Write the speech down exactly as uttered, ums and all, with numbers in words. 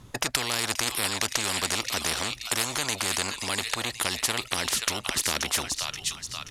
ആയിരത്തി തൊള്ളായിരത്തി എൺപത്തി ഒൻപതിൽ അദ്ദേഹം Ranganiketan Manipuri cultural arts troupe സ്ഥാപിച്ചു.